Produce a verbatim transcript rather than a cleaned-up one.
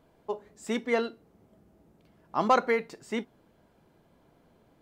CPL Amberpet C